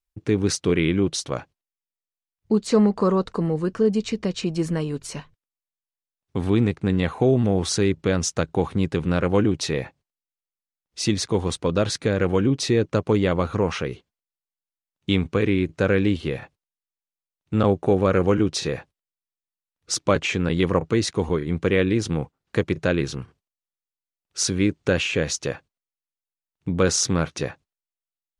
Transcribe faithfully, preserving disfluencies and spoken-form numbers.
Ти в історії людства. У цьому короткому викладі читачі дізнаються. Виникнення Homo sapiens та когнітивна революція. Сільськогосподарська революція та поява грошей. Імперії та релігія. Наукова революція. Спадщина європейського імперіалізму, капіталізм. Світ та щастя. Безсмертя.